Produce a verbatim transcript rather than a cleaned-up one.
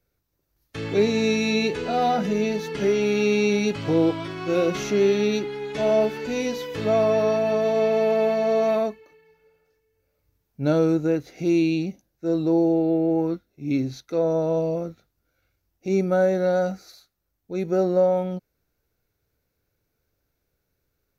We are his people, the sheep of his flock. Know that he, the Lord, is God. He made us, we belong